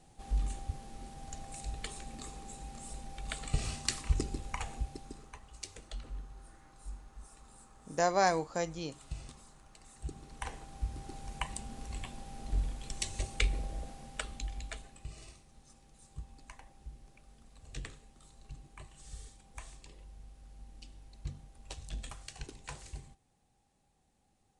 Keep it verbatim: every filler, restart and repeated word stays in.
Давай, уходи.